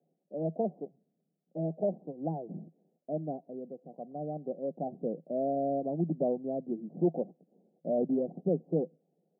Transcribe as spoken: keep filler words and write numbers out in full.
a cost, a cost for life, and a doctor from Nayan, the aircraft, uh, Mahmoud Baumia, he focused, uh, the expert said,